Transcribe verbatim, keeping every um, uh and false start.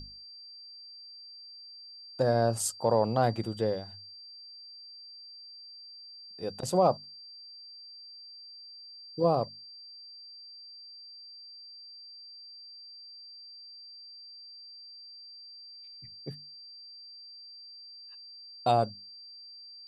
Tes corona gitu deh. Ya tes swab. Swab.